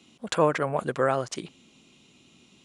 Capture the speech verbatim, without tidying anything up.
What order and what liberality?